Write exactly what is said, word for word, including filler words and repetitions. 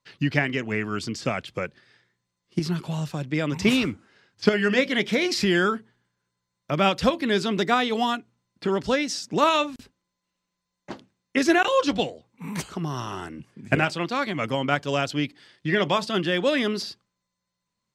you can get waivers and such, but he's not qualified to be on the team. So you're making a case here about tokenism. The guy you want to replace Love isn't eligible. Come on. And that's what I'm talking about. Going back to last week, you're going to bust on Jay Williams.